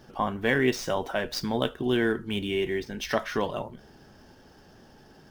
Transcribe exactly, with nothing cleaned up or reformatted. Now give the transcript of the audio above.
upon various cell types, molecular mediators, and structural elements.